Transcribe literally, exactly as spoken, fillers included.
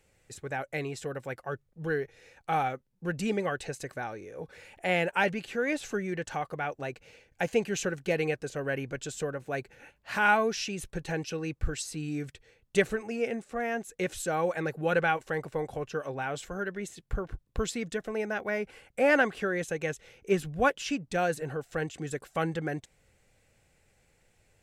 without any sort of like art, re, uh, redeeming artistic value. And I'd be curious for you to talk about, like, I think you're sort of getting at this already, but just sort of like how she's potentially perceived differently in France, if so, and like what about Francophone culture allows for her to be per- perceived differently in that way. And I'm curious, I guess, is what she does in her French music fundamental